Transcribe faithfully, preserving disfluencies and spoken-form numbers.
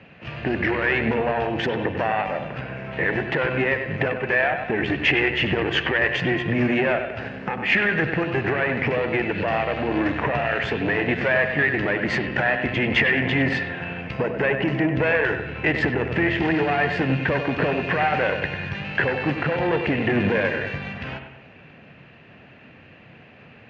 The drain belongs on the bottom. Every time you have to dump it out, there's a chance you're going to scratch this beauty up. I'm sure that putting the drain plug in the bottom will require some manufacturing and maybe some packaging changes, but they can do better. It's an officially licensed Coca-Cola product. Coca-Cola can do better.